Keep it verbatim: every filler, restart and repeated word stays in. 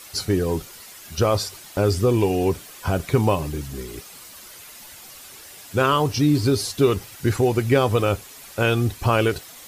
field, just as the Lord had commanded me. Now Jesus stood before the governor, and Pilate